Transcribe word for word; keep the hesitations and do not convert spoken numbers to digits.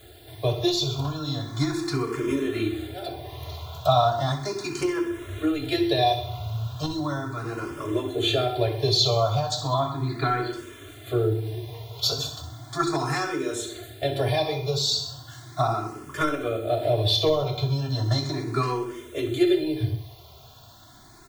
But this is really a gift to a community. Uh, and I think you can't really get that anywhere but in a, a local shop like this. So our hats go off to these guys for, first of all, having us, and for having this uh, kind of a, a, a store in a community and making it go, and giving you